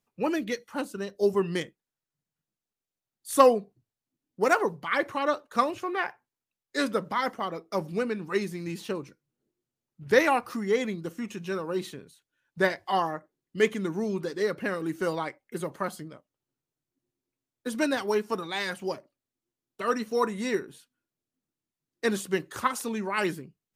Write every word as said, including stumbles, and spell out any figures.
Women get precedent over men. So whatever byproduct comes from that is the byproduct of women raising these children. They are creating the future generations that are making the rules that they apparently feel like is oppressing them. It's been that way for the last, what, thirty, forty years. And it's been constantly rising